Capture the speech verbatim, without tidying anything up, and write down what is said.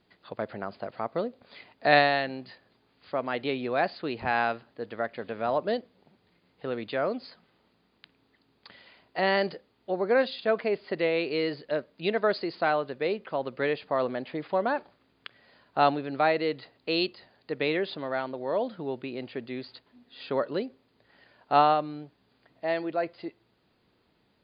Hope I pronounced that properly. And from IDEA U S, we have the Director of Development, Hillary Jones. And what we're going to showcase today is a university style of debate called the British parliamentary format. Um, we've invited eight debaters from around the world who will be introduced shortly. Um, and we'd like to